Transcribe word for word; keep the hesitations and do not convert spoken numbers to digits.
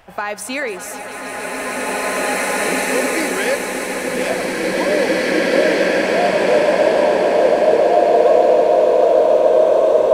Five series.